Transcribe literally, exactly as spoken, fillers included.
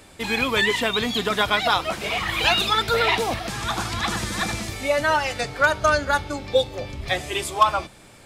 Biru when you're traveling to Yogyakarta. We are now at the Kraton Ratu Boko, and it is one of